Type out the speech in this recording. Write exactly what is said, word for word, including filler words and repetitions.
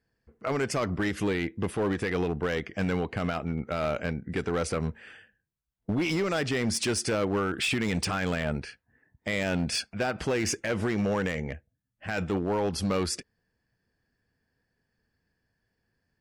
I want to talk briefly before we take a little break, and then we'll come out and uh and get the rest of them. We, you and I, James, just uh were shooting in Thailand, and that place every morning had the world's most